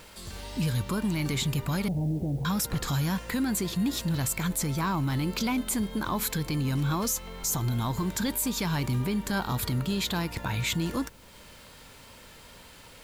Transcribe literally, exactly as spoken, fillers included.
Ihre burgenländischen Gebäudereiniger und Hausbetreuer kümmern sich nicht nur das ganze Jahr um einen glänzenden Auftritt in Ihrem Haus, sondern auch um Trittsicherheit im Winter auf dem Gehsteig bei Schnee und